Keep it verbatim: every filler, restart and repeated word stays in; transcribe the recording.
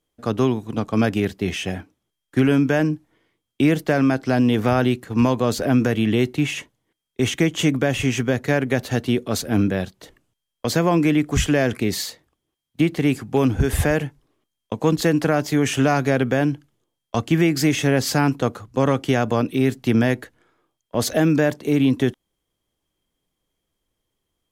a dolgoknak a megértése. Különben értelmetlenné válik maga az emberi lét is, és kétségbeesésbe kergetheti az embert. Az evangélikus lelkész Dietrich Bonhoeffer a koncentrációs lágerben a kivégzésre szántak barakjában érti meg az embert érintő